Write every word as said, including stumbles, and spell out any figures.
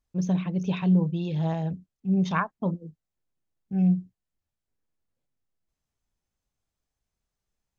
مثلا حاجات يحلوا بيها. مش عارفة بجد. مم.